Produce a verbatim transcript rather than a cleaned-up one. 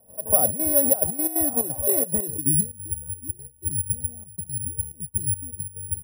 Família e amigos, e desse divertir com a gente. É a família E T C.